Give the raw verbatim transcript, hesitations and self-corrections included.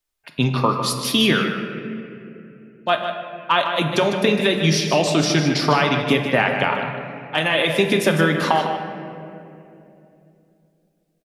in Kirk's tier. But I, I don't think that you sh also shouldn't try to get that guy. And I, I think it's a very com